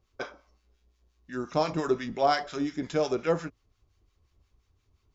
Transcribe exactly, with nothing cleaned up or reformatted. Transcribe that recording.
your contour to be black so you can tell the difference